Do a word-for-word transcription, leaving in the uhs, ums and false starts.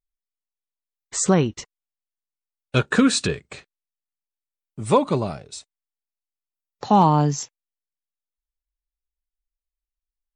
Slate. Acoustic. Vocalize. Pause.